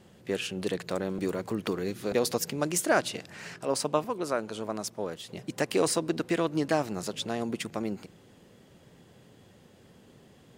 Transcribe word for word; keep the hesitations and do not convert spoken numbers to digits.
Pierwszym dyrektorem Biura Kultury w białostockim magistracie, ale osoba w ogóle zaangażowana społecznie. I takie osoby dopiero od niedawna zaczynają być upamiętnione.